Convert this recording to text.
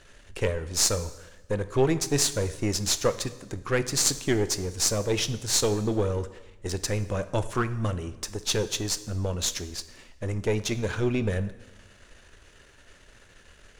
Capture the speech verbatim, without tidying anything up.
care of his soul, then according to this faith he is instructed that the greatest security of the salvation of the soul in the world is attained by offering money to the churches and monasteries and engaging the holy men